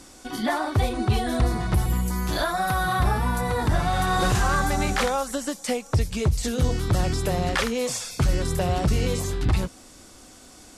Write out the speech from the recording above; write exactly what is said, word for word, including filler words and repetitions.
loving you. Oh. Now how many girls does it take to get to max status, player status, pimp